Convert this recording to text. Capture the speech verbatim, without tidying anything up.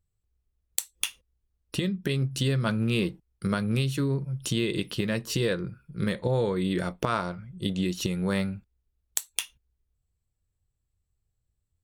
Tyen piny tye ma ngic ma ngico tye i kine acel me o i apar i dye ceng weng.